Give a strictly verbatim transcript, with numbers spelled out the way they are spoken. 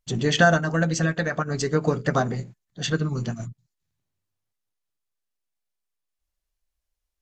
যদিও সেটা রান্না করাটা বিশাল একটা ব্যাপার নয়, যে কেউ করতে পারবে। তো সেটা তুমি বলতে পারো।